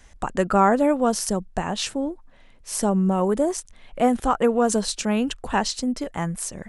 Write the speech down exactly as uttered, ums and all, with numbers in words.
But the gardener was so bashful, so modest, and thought it was a strange question to answer.